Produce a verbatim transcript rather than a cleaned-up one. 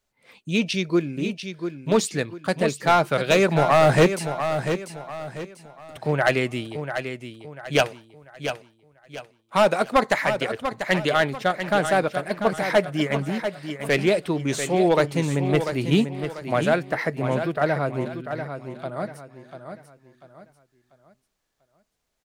يجي يقول لي مسلم قتل كافر غير معاهد تكون عليه دية. يلا يلا يلا هذا أكبر تحدي عندي أنا كان سابقا أكبر تحدي عندي، فليأتوا بصورة من مثله. ما زال التحدي موجود على هذه القناة.